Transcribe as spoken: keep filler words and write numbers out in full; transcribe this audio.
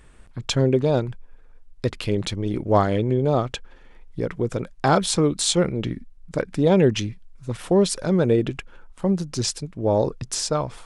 I turned again. It came to me, why I knew not, yet with an absolute certainty that the energy, the force emanated from the distant wall itself.